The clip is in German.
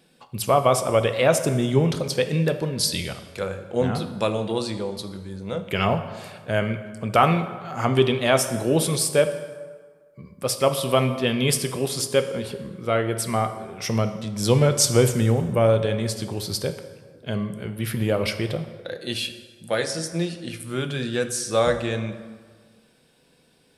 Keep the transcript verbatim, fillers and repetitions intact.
Und zwar war es aber der erste Millionentransfer in der Bundesliga. Geil. Und ja. Ballon d'Or-Sieger und so gewesen, ne? Genau. Ähm, und dann haben wir den ersten großen Step. Was glaubst du, wann der nächste große Step, ich sage jetzt mal schon mal die Summe, zwölf Millionen war der nächste große Step. Ähm, wie viele Jahre später? Ich weiß es nicht. Ich würde jetzt sagen